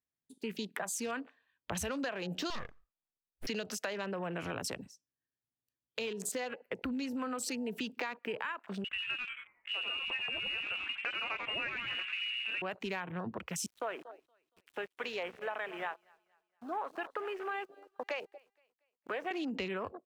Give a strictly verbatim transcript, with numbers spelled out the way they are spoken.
justificación para ser un berrinchudo si no te está llevando buenas relaciones. El ser tú mismo no significa que, ah, pues voy a tirar, ¿no? Porque así soy. Estoy fría, es la realidad. No, ser tú mismo es, ok, voy a ser íntegro,